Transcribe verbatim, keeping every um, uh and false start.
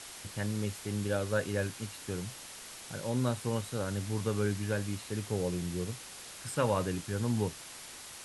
Kendi mesleğimi biraz daha ilerletmek istiyorum. Hani ondan sonrası da hani burada böyle güzel bir işleri kovalayayım diyorum. Kısa vadeli planım bu.